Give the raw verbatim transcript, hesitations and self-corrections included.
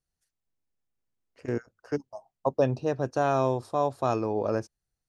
คือคือเขาเป็นเทพเจ้าเฝ้าฟาโรห์อะไร